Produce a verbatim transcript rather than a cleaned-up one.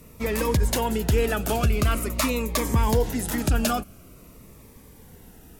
Hello, the stormy gale, I'm balling as a king, cause my hope is built on nothing.